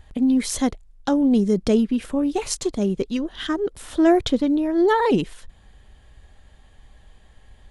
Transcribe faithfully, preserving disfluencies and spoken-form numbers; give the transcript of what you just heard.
And you said only the day before yesterday that you hadn't flirted in your life.